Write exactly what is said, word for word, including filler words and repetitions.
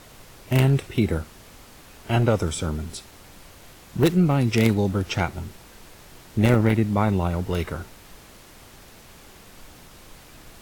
and Peter, and Other Sermons, written by J. Wilbur Chapman, narrated by Lyle Blaker.